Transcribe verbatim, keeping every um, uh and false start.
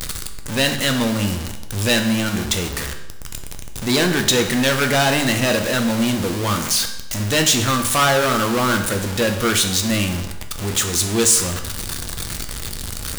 then Emmeline, then the Undertaker. The Undertaker never got in ahead of Emmeline but once, and then she hung fire on a rhyme for the dead person's name, which was Whistler.